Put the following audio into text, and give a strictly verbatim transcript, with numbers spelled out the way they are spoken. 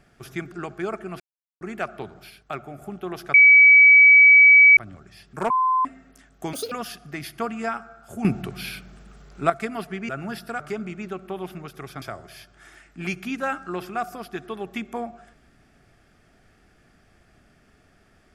Lo peor que nos puede ocurrir a todos, al conjunto de los españoles. Con siglos de historia juntos, la que hemos vivido, la nuestra, que han vivido todos nuestros antepasados. Liquida los lazos de todo tipo